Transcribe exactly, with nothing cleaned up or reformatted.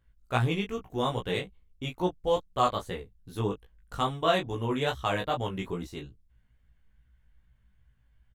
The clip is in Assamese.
কাহিনীটোত কোৱা মতে ইকোপ পট তাত আছে, য'ত খাম্বাই বনৰীয়া ষাঁড় এটা বন্দী কৰিছিল।